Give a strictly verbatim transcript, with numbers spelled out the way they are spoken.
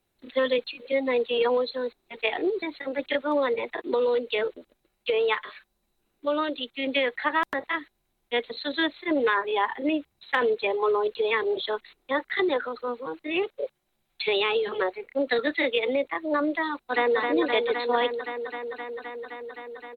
Rồi để chuyện chuyện này chỉ ông cho sẽ đến để sang cái chỗ vô này ta một lần chịu chuyện ya một lần thì chuyện được khá khá ta để cho số số xem nào ya này xem chơi một lần chuyện ya mình说要看那个个个的chuyện ya有嘛的跟这个这个呢他ngắm ra过来那那那那那那那那那那